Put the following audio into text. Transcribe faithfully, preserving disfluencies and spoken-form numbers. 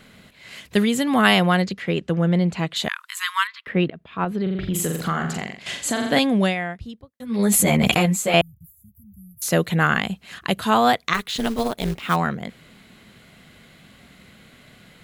The reason why I wanted to create the Women in Tech Show is I wanted to create a positive piece of content, something where people can listen and say, so can I. I call it actionable empowerment.